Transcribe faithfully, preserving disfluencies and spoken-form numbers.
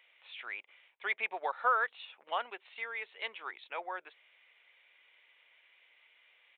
Street. Three people were hurt, one with serious injuries. No word the